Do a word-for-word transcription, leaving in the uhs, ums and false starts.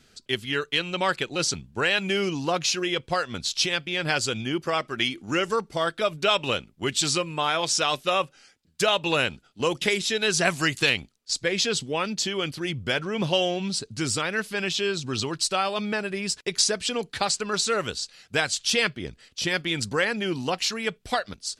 If you're in the market, listen, brand new luxury apartments. Champion has a new property, River Park of Dublin, which is a mile south of Dublin. Location is everything. Spacious one, two, and three bedroom homes, designer finishes, resort-style amenities, exceptional customer service. That's Champion. Champion's brand new luxury apartments.